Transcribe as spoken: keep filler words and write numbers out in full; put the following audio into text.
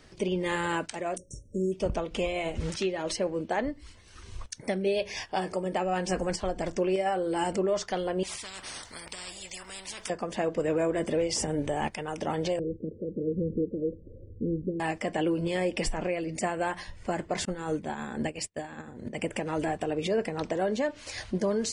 Trina Parot i tot el que gira al seu voltant. També eh, comentava abans de començar la tertúlia la Dolors que en la missa d'ahir diumenge, que com sabeu podeu veure a través de Canal Taronja de Catalunya i que està realitzada per personal d'aquest canal de televisió, de Canal Taronja, doncs